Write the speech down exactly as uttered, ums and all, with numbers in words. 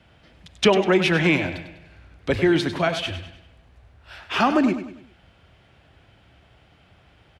Don't raise your hand. But here's the question. How many